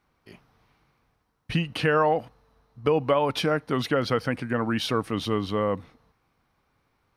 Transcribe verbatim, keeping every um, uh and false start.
Pete Carroll, Bill Belichick, those guys I think are going to resurface as uh,